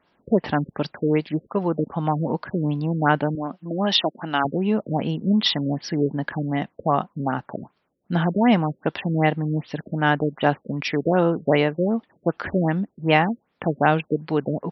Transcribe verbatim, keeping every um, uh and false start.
транспортують військову допомогу Україні, надану не лише Канадою, а й іншими союзниками по НАТО. Нагадаємо, що прем'єр-міністр Канади Джастін Трюдо заявив, що Крим є та завжди буде